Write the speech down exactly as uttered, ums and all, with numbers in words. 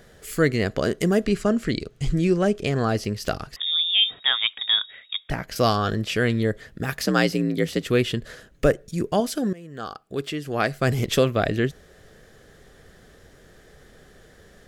For example, it might be fun for you, and you like analyzing stocks, tax law, and ensuring you're maximizing your situation, but you also may not, which is why financial advisors